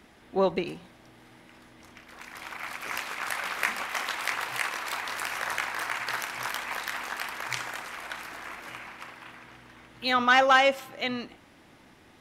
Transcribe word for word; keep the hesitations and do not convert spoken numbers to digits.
will be. You know, my life in